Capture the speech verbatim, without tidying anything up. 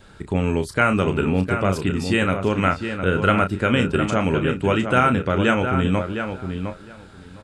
Con lo scandalo del Monte Paschi di Siena torna eh, drammaticamente, diciamolo, di attualità. Ne parliamo con il no